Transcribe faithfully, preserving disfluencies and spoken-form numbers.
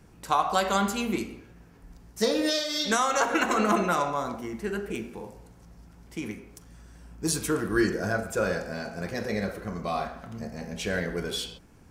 Talk like on T V. T V! No, no, no, no, no, Monkey. To the people. T V. This is a terrific read, I have to tell you, uh, and I can't thank you enough for coming by mm-hmm. and, and sharing it with us.